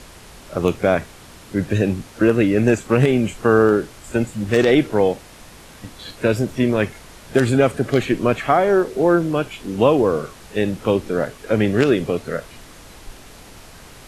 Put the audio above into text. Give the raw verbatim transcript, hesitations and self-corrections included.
I look back. We've been really in this range for since mid-April. It just doesn't seem like there's enough to push it much higher or much lower in both directions. I mean, really in both directions.